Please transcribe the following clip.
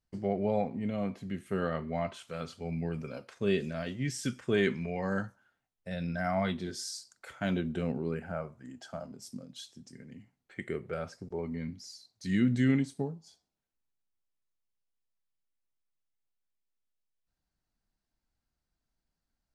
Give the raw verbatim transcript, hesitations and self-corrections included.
Well well, you know, to be fair, I watch basketball more than I play it now. I used to play it more, and now I just kind of don't really have the time as much to do any pickup basketball games. Do you do any sports?